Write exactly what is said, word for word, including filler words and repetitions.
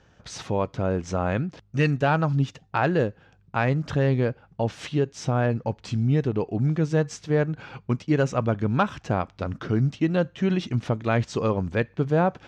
Vorteil sein, denn da noch nicht alle Einträge auf vier Zeilen optimiert oder umgesetzt werden und ihr das aber gemacht habt, dann könnt ihr natürlich im Vergleich zu eurem Wettbewerb